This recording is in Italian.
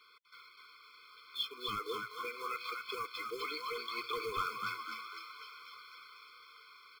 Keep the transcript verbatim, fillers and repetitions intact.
Sul lago vengono effettuati voli con gli idrovolanti.